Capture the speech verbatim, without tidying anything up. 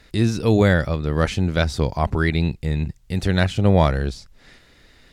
is aware of the Russian vessel operating in international waters